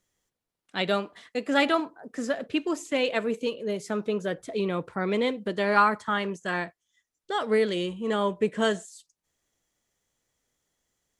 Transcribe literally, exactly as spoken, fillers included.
I don't, because I don't, because people say everything, there's some things that, you know, permanent, but there are times that not really, you know, because